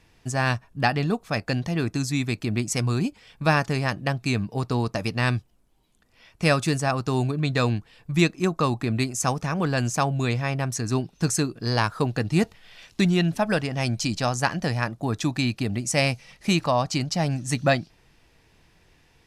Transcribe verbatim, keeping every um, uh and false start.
ra đã đến lúc phải cần thay đổi tư duy về kiểm định xe mới và thời hạn đăng kiểm ô tô tại Việt Nam. Theo chuyên gia ô tô Nguyễn Minh Đồng, việc yêu cầu kiểm định sáu tháng một lần sau mười hai năm sử dụng thực sự là không cần thiết. Tuy nhiên, pháp luật hiện hành chỉ cho giãn thời hạn của chu kỳ kiểm định xe khi có chiến tranh, dịch bệnh.